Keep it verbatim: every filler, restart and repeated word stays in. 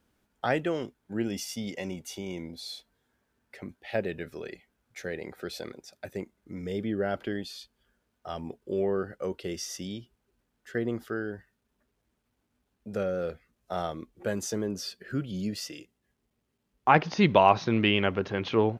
I don't really see any teams competitively trading for Simmons. I think maybe Raptors um, or O K C trading for the um, Ben Simmons. Who do you see? I could see Boston being a potential